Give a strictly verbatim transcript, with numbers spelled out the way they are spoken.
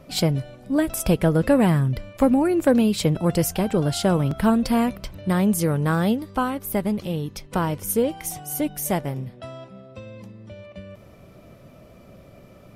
Let's take a look around. For more information or to schedule a showing, contact nine zero nine, five seven eight, five six six seven.